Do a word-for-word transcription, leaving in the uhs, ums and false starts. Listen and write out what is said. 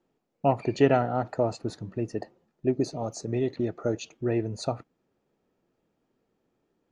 After Jedi Outcast was completed, LucasArts immediately approached Raven Software.